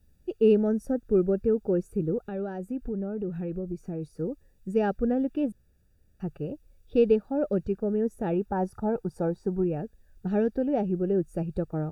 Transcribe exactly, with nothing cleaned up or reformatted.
এই মঞ্চত পূৰ্বতেও কৈছিলোঁ আৰু আজি পুনৰ দোহাৰিব বিচাৰিছোঁ যে আপোনালোকে থাকে সেই দেশৰ অতি কমেও চাৰি পাঁচ ঘৰ ওচৰ চুবুৰীয়াক ভাৰতলৈ আহিবলৈ উৎসাহিত কৰক।